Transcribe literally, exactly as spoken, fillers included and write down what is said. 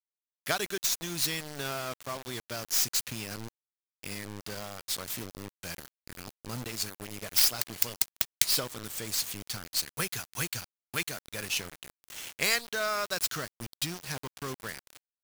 got a good snooze in uh, probably about six p.m. and uh, so I feel a little better. You know, Mondays are when you got to slap yourself in the face a few times. Say, wake up, wake up, wake up. You got a show to do. And uh, that's correct. We do have a program.